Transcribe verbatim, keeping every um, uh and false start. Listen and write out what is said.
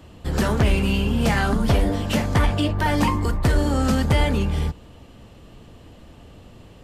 都没你耀眼，可爱一百零五度的你。